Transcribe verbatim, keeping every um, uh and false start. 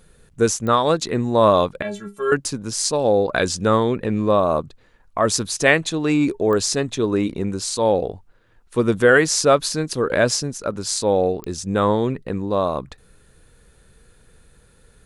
Thus knowledge and love, as referred to the soul as known and loved, are substantially or essentially in the soul, for the very substance or essence of the soul is known and loved.